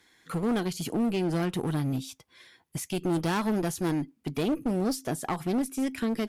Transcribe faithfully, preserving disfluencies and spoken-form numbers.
Corona richtig umgehen sollte oder nicht. Es geht nur darum, dass man bedenken muss, dass auch wenn es diese Krankheit